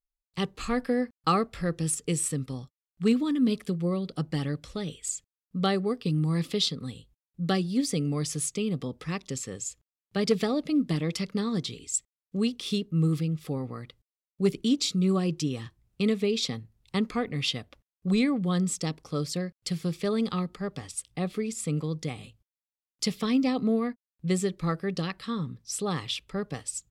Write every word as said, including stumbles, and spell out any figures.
At Parker, our purpose is simple. We want to make the world a better place by working more efficiently, by using more sustainable practices, by developing better technologies. We keep moving forward. With each new idea, innovation, and partnership, we're one step closer to fulfilling our purpose every single day. To find out more, visit parker dot com slash purpose.